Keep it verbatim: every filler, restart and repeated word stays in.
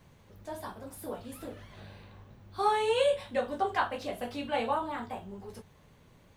เจ้าสาวก็ต้องสวยที่สุดเฮ้ยเดี๋ยวกูต้องกลับไปเขียนสคริปต์เลยว่างานแต่งมึงกูจะ